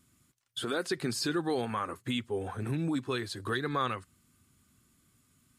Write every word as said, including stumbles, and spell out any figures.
So that's a considerable amount of people in whom we place a great amount of